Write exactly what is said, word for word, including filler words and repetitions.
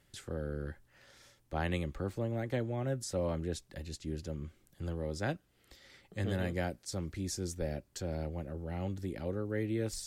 for binding and purfling like I wanted, so I'm just I just used them in the rosette. And mm-hmm. then I got some pieces that uh, went around the outer radius